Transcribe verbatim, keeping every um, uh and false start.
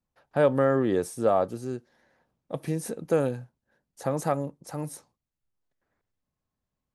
还有 Murray 也是啊，就是啊，平时对常常常